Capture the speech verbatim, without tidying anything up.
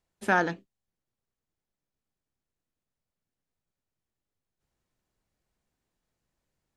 فعلا.